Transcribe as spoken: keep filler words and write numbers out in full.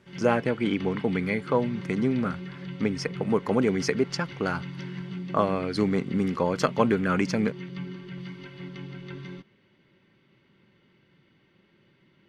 ra theo cái ý muốn của mình hay không. Thế nhưng mà mình sẽ có một có một điều mình sẽ biết chắc là ờ, dù mình mình có chọn con đường nào đi chăng nữa